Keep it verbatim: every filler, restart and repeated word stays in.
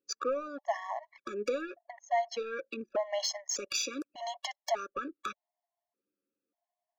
Scroll down and there inside your information section, you need to tap on